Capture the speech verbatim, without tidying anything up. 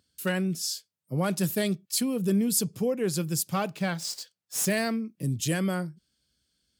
Friends, I want to thank two of the new supporters of this podcast, Sam and Gemma.